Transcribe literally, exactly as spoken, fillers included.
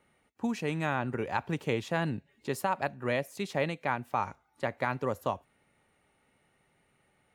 ผู้ใช้งานหรือแอปพลิเคชันจะทราบ address ที่ใช้ในการฝากจากการตรวจสอบ